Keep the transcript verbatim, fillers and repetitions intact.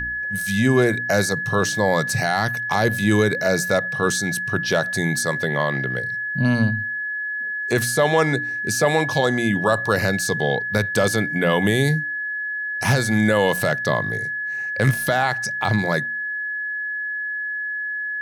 view it as a personal attack. I view it as that person's projecting something onto me. Mm. If someone is someone calling me reprehensible that doesn't know me, has no effect on me. In fact, I'm like,